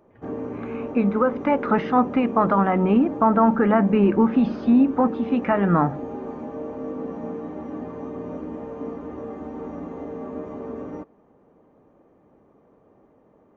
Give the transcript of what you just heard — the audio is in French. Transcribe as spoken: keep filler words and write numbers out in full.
Ils doivent être chantés pendant l'année, pendant que l'abbé officie pontificalement.